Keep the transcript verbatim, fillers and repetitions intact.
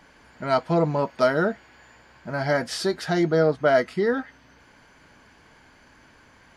and I put them up there, and I had six hay bales back here,